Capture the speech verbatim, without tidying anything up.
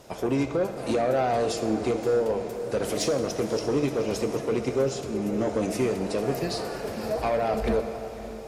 Jurídico, y ahora es un tiempo de reflexión. Los tiempos jurídicos, los tiempos políticos no coinciden muchas veces. Ahora creo